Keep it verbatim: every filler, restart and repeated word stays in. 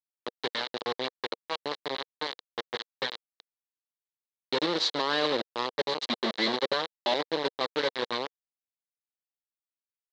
Getting the smile and confidence you can dream about, all from the comfort of your home.